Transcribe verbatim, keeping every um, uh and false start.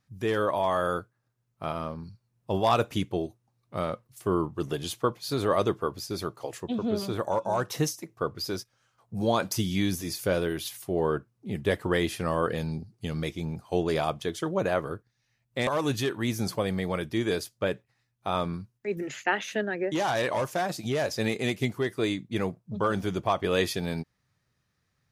there are um, a lot of people uh, for religious purposes or other purposes or cultural purposes mm-hmm. or artistic purposes want to use these feathers for, you know, decoration or in, you know, making holy objects or whatever. And there are legit reasons why they may want to do this, but um, or even fashion, I guess. Yeah, or fashion, yes, and it, and it can quickly, you know, burn through the population. And